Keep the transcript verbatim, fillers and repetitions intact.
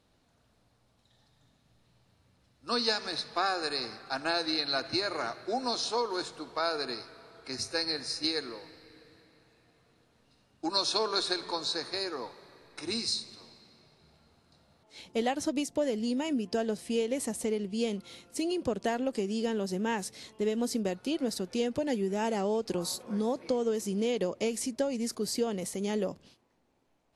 No llames Padre a nadie en la tierra, uno solo es tu Padre que está en el cielo. Uno solo es el consejero, Cristo. El arzobispo de Lima invitó a los fieles a hacer el bien, sin importar lo que digan los demás. Debemos invertir nuestro tiempo en ayudar a otros. No todo es dinero, éxito y discusiones, señaló.